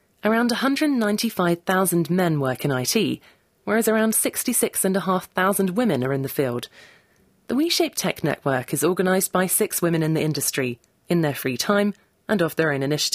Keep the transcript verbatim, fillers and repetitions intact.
Around one hundred ninety-five thousand men work in I T, whereas around sixty-six thousand five hundred women are in the field. The WeShape Tech Network is organised by six women in the industry, in their free time and of their own initiative.